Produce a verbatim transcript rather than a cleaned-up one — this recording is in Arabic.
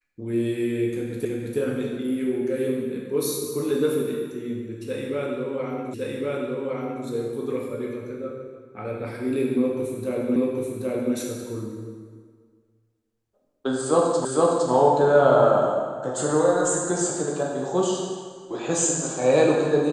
وكانت بت- كانت بتعمل ايه وجايه من، بص كل ده في دقيقتين. بتلاقي بقى اللي هو عنده بتلاقي بقى اللي هو عنده زي قدره خارقه كده على تحويل الموقف بتاع الموقف بتاع المشهد كله. بالظبط بالظبط، ما هو كده كانت في الرواية نفس القصة كده، كان بيخش ويحس إن خياله كده دي